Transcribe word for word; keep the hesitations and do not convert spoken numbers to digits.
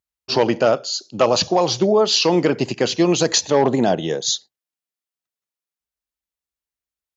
inusualitats, de les quals dues són gratificacions extraordinàries.